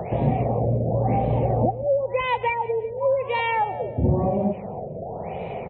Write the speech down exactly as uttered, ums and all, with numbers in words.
Here we go, baby! Here we go!